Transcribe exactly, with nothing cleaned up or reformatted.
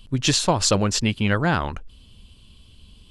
We just saw someone sneaking around.